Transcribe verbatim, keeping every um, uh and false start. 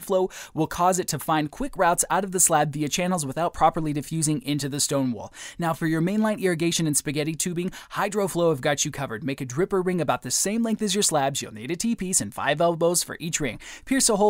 flow will cause it to find quick routes out of the slab via channels without properly diffusing into the stone wall. Now for your mainline irrigation and spaghetti tubing, HydroFlow have got you covered. Make a dripper ring about the same length as your slabs. You'll need a T-piece and five elbows for each ring. Pierce a hole